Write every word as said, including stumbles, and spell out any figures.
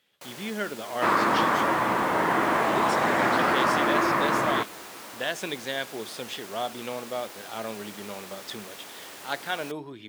Have you heard of the artist Egyptian? Okay, see, that's, that's like, that's an example of some shit Rob be knowing about that I don't really be knowing about too much. I kind of knew who he